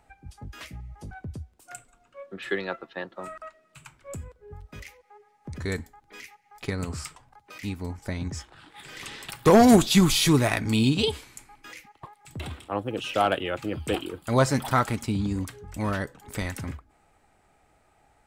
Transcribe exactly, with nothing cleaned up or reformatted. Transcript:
I'm shooting at the phantom. Good. Kills. Evil things. Don't you shoot at me! I don't think it shot at you, I think it bit you. I wasn't talking to you or a phantom.